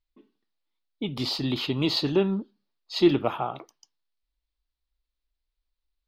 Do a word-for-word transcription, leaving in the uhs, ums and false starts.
I d-isellken islem si lebḥer.